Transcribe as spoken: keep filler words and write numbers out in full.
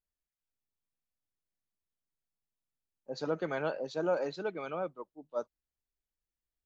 Eso es lo que menos, eso es lo, eso es lo que menos me preocupa.